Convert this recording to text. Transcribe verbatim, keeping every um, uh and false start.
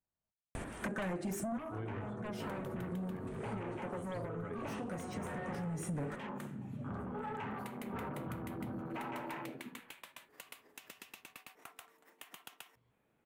Такая тесьма украшает людьми. Я вот показала вам штука, сейчас покажу на себя.